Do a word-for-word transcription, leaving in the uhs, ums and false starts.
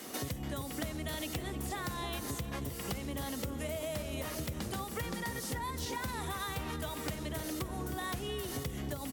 Don't blame it on the good times, blame it on the boogie. Don't blame it on the sunshine, don't blame it on the moonlight. Don't